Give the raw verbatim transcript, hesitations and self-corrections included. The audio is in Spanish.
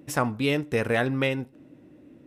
ese ambiente realmente